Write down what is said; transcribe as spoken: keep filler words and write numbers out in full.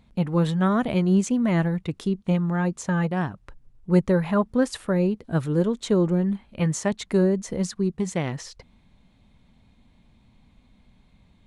It was not an easy matter to keep them right side up, with their helpless freight of little children and such goods as we possessed.